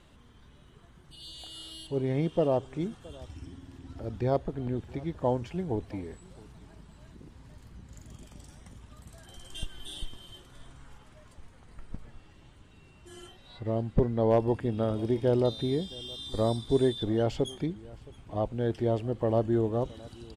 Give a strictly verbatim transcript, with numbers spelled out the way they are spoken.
और यहीं पर आपकी अध्यापक नियुक्ति की काउंसलिंग होती है। रामपुर नवाबों की नगरी कहलाती है। रामपुर एक रियासत थी, आपने इतिहास में पढ़ा भी होगा।